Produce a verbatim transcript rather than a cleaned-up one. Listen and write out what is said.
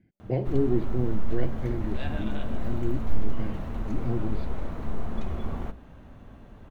Butler was born Brett Anderson, Henry Alabama, the eldest